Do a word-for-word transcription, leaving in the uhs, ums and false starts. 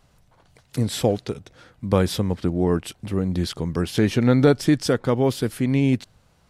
insulted by some of the words during this conversation. And that's it. Se acabó, se finit.